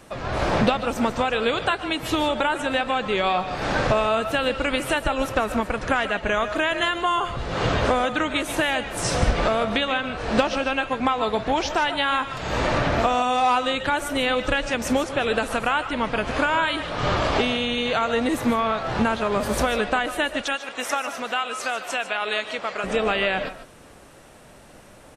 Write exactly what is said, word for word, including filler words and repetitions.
Dobro smo otvorili utakmicu, Brazil je vodio celi prvi set, ali uspjeli smo pred kraj da preokrenemo. Drugi set, bilo je došlo do nekog malog opuštanja, ali kasnije u trećem smo uspjeli da se vratimo pred kraj, ali nismo, nažalost, osvojili taj set i četvrti stvarno smo dali sve od sebe, ali ekipa Brazila je